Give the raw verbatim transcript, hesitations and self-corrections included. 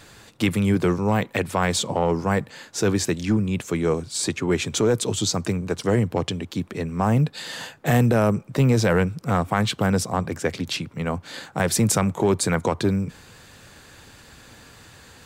giving you the right advice or right service that you need for your situation. So that's also something that's very important to keep in mind. And um, thing is, Aaron, uh, financial planners aren't exactly cheap. You know, I've seen some quotes and I've gotten